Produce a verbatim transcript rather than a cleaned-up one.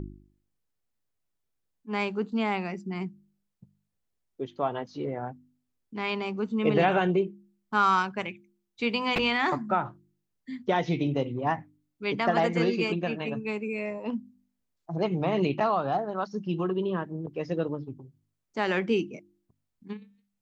नहीं कुछ नहीं आएगा इसमें। कुछ तो आना चाहिए यार। नहीं नहीं कुछ नहीं मिलेगा। इंदिरा गांधी। हाँ करेक्ट। चीटिंग करी है ना? पक्का? क्या चीटिंग करी है यार? बेटा पता चल गया चीटिंग करी है। अरे मैं लेटा हुआ यार, मेरे पास तो कीबोर्ड भी नहीं हाथ में, कैसे करूँगा चीटिंग? चलो ठीक है।